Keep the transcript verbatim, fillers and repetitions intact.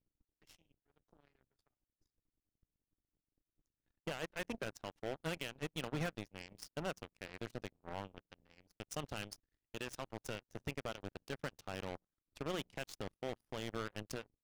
machine for the point of the size. Yeah, I, I think that's helpful. And again, it, you know, we have these names, and that's okay. There's nothing wrong with the names, but sometimes it is helpful to, to think about it with a different title to really catch the full flavor and to